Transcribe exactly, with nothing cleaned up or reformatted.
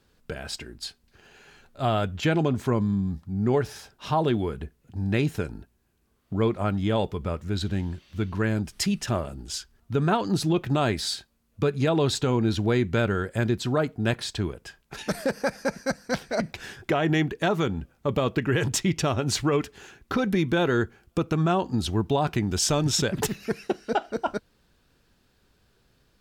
Bastards. Uh, gentleman from North Hollywood, Nathan, wrote on Yelp about visiting the Grand Tetons. The mountains look nice, but Yellowstone is way better, and it's right next to it. Guy named Evan about the Grand Tetons wrote, could be better, but the mountains were blocking the sunset.